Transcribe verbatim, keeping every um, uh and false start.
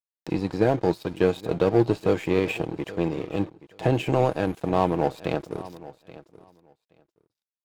These examples suggest a double dissociation between the intentional and phenomenal stances.